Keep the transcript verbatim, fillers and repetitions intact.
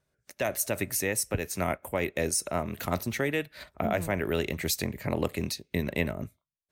that stuff exists, but it's not quite as um, concentrated. Mm-hmm. I find it really interesting to kind of look into in, in on.